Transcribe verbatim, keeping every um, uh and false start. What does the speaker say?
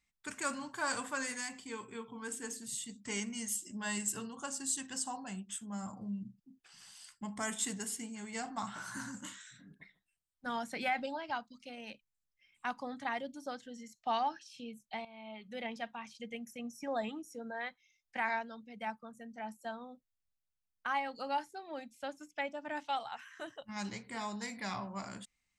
Porque eu nunca, eu falei, né, que eu, eu comecei a assistir tênis, mas eu nunca assisti pessoalmente uma, um- uma partida assim, eu ia amar. Nossa, e é bem legal, porque ao contrário dos outros esportes, é, durante a partida tem que ser em silêncio, né? Pra não perder a concentração. Ah, eu, eu gosto muito, sou suspeita pra falar. Ah, legal, legal.